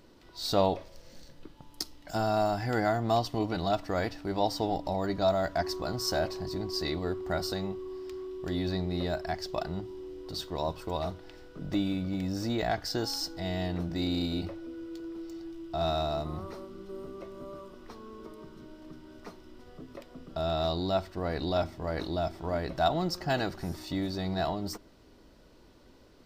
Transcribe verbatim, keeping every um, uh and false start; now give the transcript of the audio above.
So uh, here we are, mouse movement left, right. We've also already got our X button set. As you can see, we're pressing, we're using the uh, X button to scroll up, scroll down. The Z axis and the um, uh, left, right, left, right, left, right. That one's kind of confusing. That one's